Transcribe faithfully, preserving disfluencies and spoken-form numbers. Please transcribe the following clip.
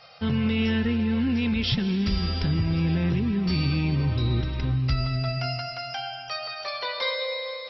നമ്മെ അറിയും നിമിഷം തമ്മിലറിയും ഈ മുഹൂർത്തം